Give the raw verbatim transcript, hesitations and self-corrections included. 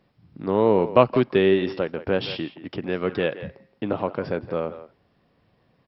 No, Bak Kut Teh is like the best shit you can never get in a hawker center.